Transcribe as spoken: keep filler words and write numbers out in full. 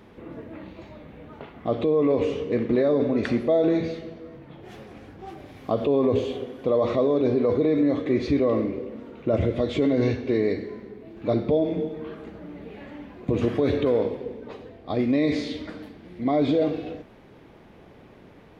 a todos los empleados municipales, a todos los trabajadores de los gremios que hicieron las refacciones de este galpón, por supuesto a Inés, Maya,